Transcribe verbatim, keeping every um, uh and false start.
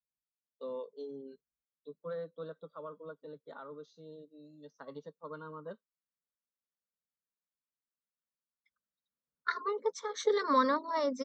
তো এই দুপুরে তৈলাক্ত খাবার গুলো খেলে কি আরো বেশি সাইড ইফেক্ট হবে না আমাদের? আমার কাছে আসলে মনে হয় যে